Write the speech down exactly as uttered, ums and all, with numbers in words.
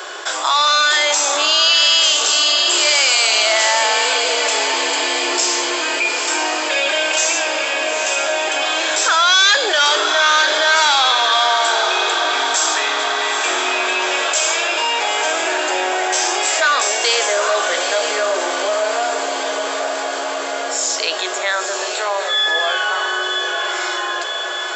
on me, yeah. Oh, no, no, no. Someday they'll open up your world, take you down to the drawing board.